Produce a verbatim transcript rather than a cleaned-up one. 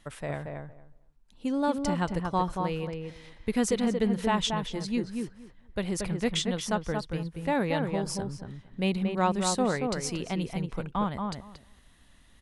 fair. He loved to have the cloth laid, because it had been the fashion of his youth, but his conviction of suppers being very unwholesome made him rather sorry to see anything put on it.